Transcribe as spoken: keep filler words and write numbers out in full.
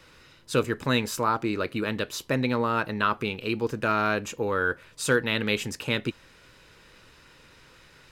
So if you're playing sloppy, like you end up spending a lot and not being able to dodge, or certain animations can't be.